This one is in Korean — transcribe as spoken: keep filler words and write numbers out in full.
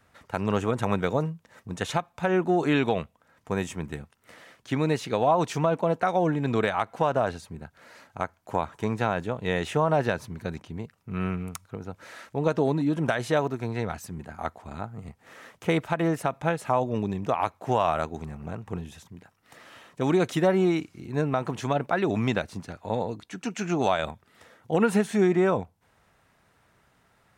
단문 오십 원, 장문 백 원, 문자 샵 팔구일공 보내주시면 돼요. 김은혜 씨가 와우 주말권에 딱 어울리는 노래 아쿠아다 하셨습니다. 아쿠아 굉장하죠. 예, 시원하지 않습니까 느낌이? 음 그러면서 뭔가 또 오늘 요즘 날씨하고도 굉장히 맞습니다. 아쿠아. 예. 케이 팔일사팔 사오공구 님도 아쿠아라고 그냥만 보내주셨습니다. 자, 우리가 기다리는 만큼 주말은 빨리 옵니다. 진짜 어 쭉쭉쭉쭉 와요. 어느새 수요일이에요.